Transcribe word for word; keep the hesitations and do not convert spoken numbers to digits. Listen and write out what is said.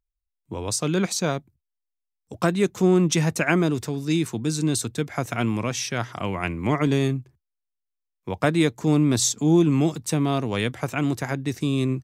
ووصل للحساب. وقد يكون جهة عمل وتوظيف وبزنس وتبحث عن مرشح أو عن معلن، وقد يكون مسؤول مؤتمر ويبحث عن متحدثين